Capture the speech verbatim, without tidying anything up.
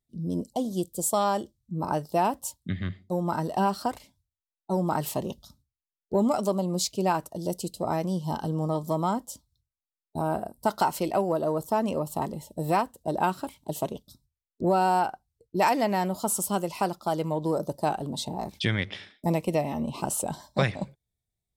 من أي اتصال مع الذات أو مع الآخر أو مع الفريق. ومعظم المشكلات التي تعانيها المنظمات تقع في الأول أو الثاني أو الثالث: الذات، الآخر، الفريق. ولعلنا نخصص هذه الحلقة لموضوع ذكاء المشاعر. جميل. أنا كده يعني حاسة. طيب